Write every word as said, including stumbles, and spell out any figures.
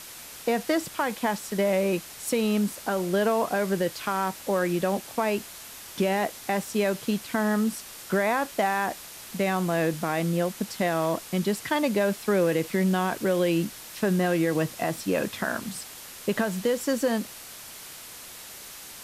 If this podcast today seems a little over the top or you don't quite get S E O key terms, grab that download by Neil Patel and just kind of go through it if you're not really familiar with S E O terms, because this isn't